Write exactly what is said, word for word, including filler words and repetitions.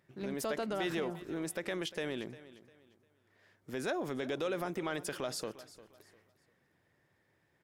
למצוא את הדרכים. בדיוק, זה מסתכם בשתי מילים. וזהו, ובגדול הבנתי מה אני צריך לעשות.